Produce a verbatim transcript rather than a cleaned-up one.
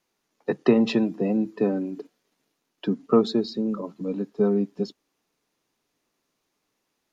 Attention then turned to processing of military dispatches.